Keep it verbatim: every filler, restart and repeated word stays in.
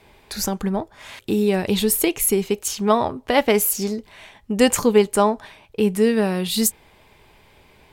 tout simplement. Et, euh, et je sais que c'est effectivement pas facile de trouver le temps et de euh, juste